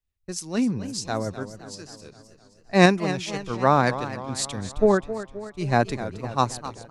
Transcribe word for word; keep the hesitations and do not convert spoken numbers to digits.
His lameness, however, persisted, and when the ship arrived in an eastern port, he had to go to the hospital.